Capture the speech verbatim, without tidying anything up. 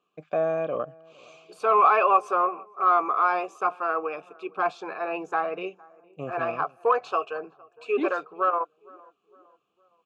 like that, or So I also, um, I suffer with depression and anxiety, and I Mhm. have four children, two that are grown